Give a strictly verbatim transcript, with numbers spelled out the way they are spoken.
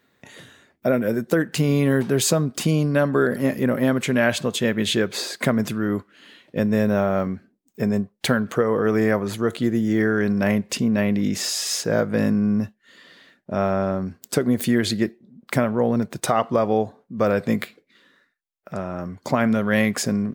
I don't know, the thirteen or there's some teen number, you know, amateur national championships coming through, and then um, and then turned pro early. I was rookie of the year in nineteen ninety-seven. Um, took me a few years to get kind of rolling at the top level, but I think um, climbed the ranks and